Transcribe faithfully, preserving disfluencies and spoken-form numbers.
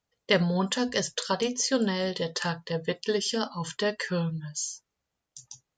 Der Montag ist traditionell der Tag der Wittlicher auf der Kirmes.